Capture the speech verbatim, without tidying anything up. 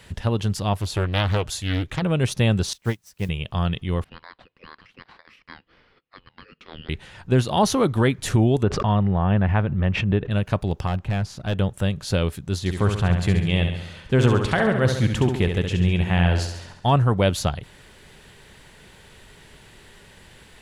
Intelligence Officer now helps you kind of understand the straight skinny on your... There's also a great tool that's online. I haven't mentioned it in a couple of podcasts, I don't think. So if this is your first time tuning in, there's a retirement rescue toolkit that Janine has on her website.